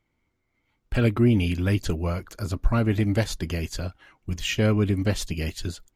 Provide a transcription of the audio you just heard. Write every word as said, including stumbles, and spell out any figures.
Pellegrini later worked as a private investigator with Sherwood Investigators.